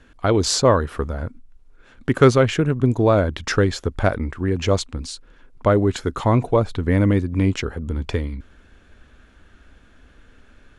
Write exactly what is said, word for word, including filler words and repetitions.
I was sorry for that, because I should have been glad to trace the patent readjustments by which the conquest of animated nature had been attained.